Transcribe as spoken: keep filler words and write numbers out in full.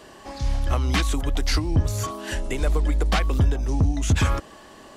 I'm used to with the truth. They never read the Bible in the news.